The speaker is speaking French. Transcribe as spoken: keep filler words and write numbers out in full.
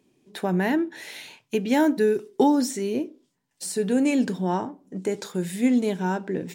toi-même, eh bien de oser se donner le droit d'être vulnérable